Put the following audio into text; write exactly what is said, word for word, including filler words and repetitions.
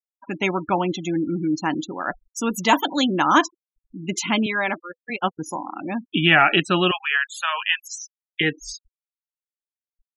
that they were going to do an Mm-hmm ten tour. So it's definitely not the ten-year anniversary of the song. Yeah, it's a little weird. So it's it's